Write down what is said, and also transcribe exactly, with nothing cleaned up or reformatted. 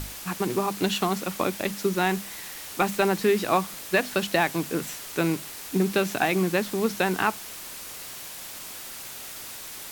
hat man überhaupt eine Chance, erfolgreich zu sein, was dann natürlich auch selbstverstärkend ist. Dann nimmt das eigene Selbstbewusstsein ab.